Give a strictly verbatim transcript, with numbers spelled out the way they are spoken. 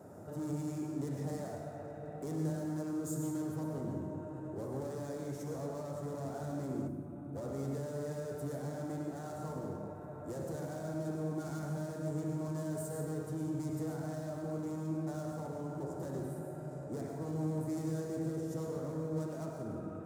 للحياة، إلا أن المسلم الفطن وهو يعيش أواخر عام وبدايات عام آخر يتعامل مع هذه المناسبة بتعامل آخر مختلف يحكمه في ذلك الشرع والعقل.